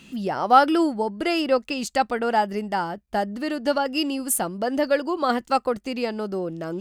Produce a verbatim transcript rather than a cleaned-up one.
ಯಾವಾಗ್ಲೂ ಒಬ್ರೇ ಇರೋಕ್ಕೆ ಇಷ್ಟಪಡೋರಾದ್ರಿಂದ ತದ್ವಿರುದ್ಧವಾಗಿ ನೀವು ಸಂಬಂಧಗಳ್ಗೂ ಮಹತ್ವ ಕೊಡ್ತೀರಿ ಅನ್ನೋದು ನಂಗ್